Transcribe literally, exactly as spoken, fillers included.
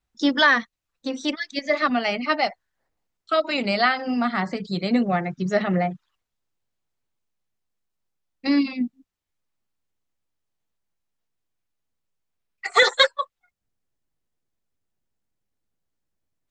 กิฟต์ล่ะกิฟต์คิดว่ากิฟต์จะทำอะไรถ้าแบบเข้าไปอยู่ในร่างมหาเศรษฐีได้หนึ่งวันนะกิฟต์จะทำอะไรอืม